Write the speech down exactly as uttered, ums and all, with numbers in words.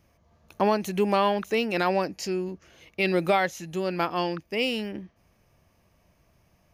I want to do my own thing, and I want to, in regards to doing my own thing,